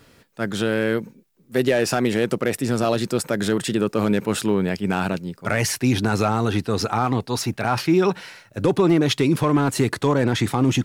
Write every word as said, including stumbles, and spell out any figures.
Takže vedia aj sami, že je to prestížna záležitosť, takže určite do toho nepošlú nejakých náhradníkov. Prestížna záležitosť, áno, to si trafil. Doplním ešte informácie, ktoré naši fanúšikovia